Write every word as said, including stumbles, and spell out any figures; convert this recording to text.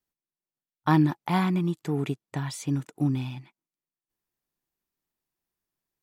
Anna ääneni tuudittaa sinut uneen.